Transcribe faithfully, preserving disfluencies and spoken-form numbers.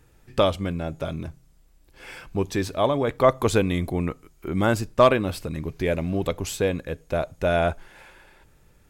taas mennään tänne. Mutta siis Alan Wake kaksi, niin kun, mä en sit tarinasta niin kun tiedä muuta kuin sen, että tämä